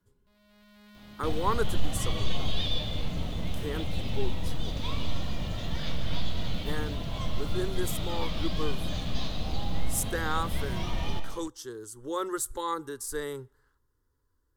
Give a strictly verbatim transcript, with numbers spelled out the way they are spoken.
I wanted to be someone better. Can people too? And within this small group of staff and coaches, one responded saying,